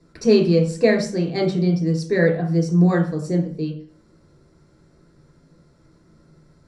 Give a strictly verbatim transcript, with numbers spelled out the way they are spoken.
Octavia scarcely entered into the spirit of this mournful sympathy.